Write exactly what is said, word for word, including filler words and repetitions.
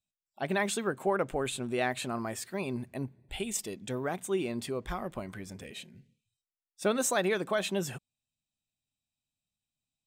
I can actually record a portion of the action on my screen and paste it directly into a PowerPoint presentation. So in this slide here, the question is,